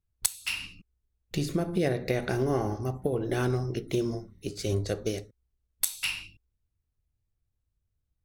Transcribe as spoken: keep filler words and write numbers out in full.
Tic ma pire tek angö ma pol dano gitimo i ceng cabit?